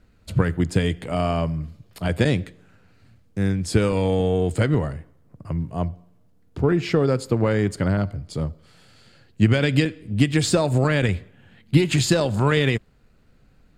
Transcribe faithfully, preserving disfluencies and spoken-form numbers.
break we take, um, I think, until February. I'm I'm pretty sure that's the way it's going to happen. So you better get get yourself ready. Get yourself ready.